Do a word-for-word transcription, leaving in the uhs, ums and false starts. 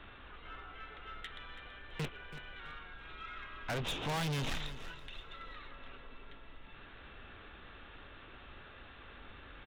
At its finest.